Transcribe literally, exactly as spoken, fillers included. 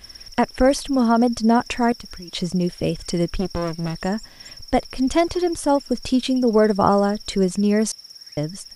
At first, Muhammad did not try to preach his new faith to the people of Mecca, but contented himself with teaching the word of Allah to his nearest relatives